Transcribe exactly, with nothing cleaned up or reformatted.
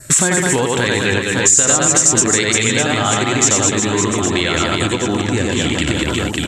Side floor ടൈലുകൾ ceramics ഉൾപ്പെടെ എല്ലാ നാഗരിക സൗകര്യങ്ങളോടും കൂടിയാണ് ഇവ പൂർത്തിയാക്കിയിരിക്കുന്നത്.